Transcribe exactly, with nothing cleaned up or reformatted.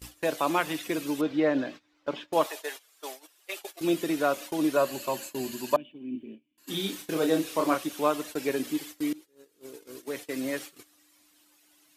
certo, à margem esquerda do Guadiana, a resposta em termos de saúde, em complementaridade com a Unidade Local de Saúde do Baixo Alentejo e trabalhando de forma articulada para garantir que uh, uh, o S N S